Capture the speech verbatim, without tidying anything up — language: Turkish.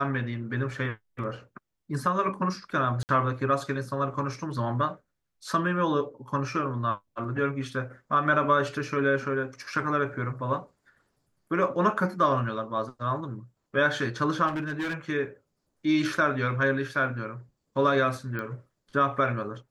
beğenmediğim benim şey var. İnsanlarla konuşurken abi, dışarıdaki rastgele insanlarla konuştuğum zaman ben samimi olup konuşuyorum bunlarla. Diyorum ki işte ben merhaba işte şöyle şöyle küçük şakalar yapıyorum falan. Böyle ona katı davranıyorlar bazen, anladın mı? Veya şey, çalışan birine diyorum ki iyi işler diyorum, hayırlı işler diyorum. Kolay gelsin diyorum. Cevap vermiyorlar.